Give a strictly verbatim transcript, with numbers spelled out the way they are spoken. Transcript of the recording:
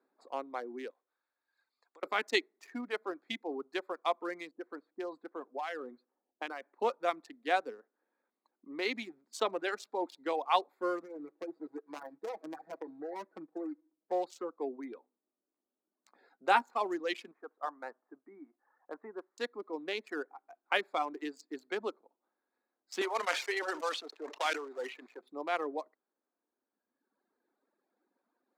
on my wheel. But if I take two different people with different upbringings, different skills, different wirings, and I put them together, maybe some of their spokes go out further in the places that mine don't, and I have a more complete full circle wheel. That's how relationships are meant to be. And see, the cyclical nature I found is, is biblical. See, one of my favorite verses to apply to relationships, no matter what